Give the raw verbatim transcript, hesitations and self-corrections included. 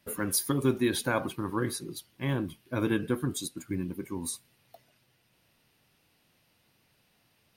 difference furthered the establishment of races, and evident differences between individuals.